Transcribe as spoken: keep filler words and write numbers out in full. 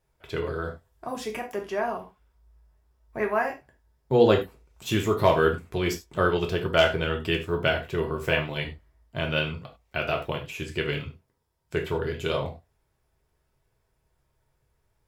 to her. Oh, she kept the gel. Wait, what? Well, like, she was recovered. Police are able to take her back and then gave her back to her family. And then at that point, she's giving Victoria gel.